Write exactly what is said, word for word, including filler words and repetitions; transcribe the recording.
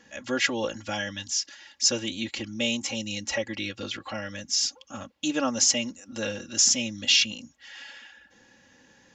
virtual environments so that you can maintain the integrity of those requirements, um, even on the same the the same machine.